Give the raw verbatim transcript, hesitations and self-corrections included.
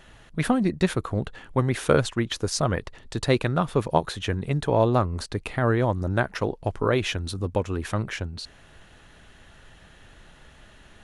We find it difficult when we first reach the summit to take enough of oxygen into our lungs to carry on the natural operations of the bodily functions.